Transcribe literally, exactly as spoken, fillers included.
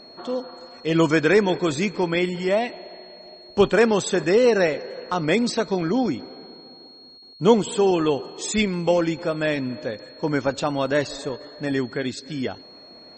e lo vedremo così come Egli è, potremo sedere a mensa con Lui, non solo simbolicamente come facciamo adesso nell'Eucaristia,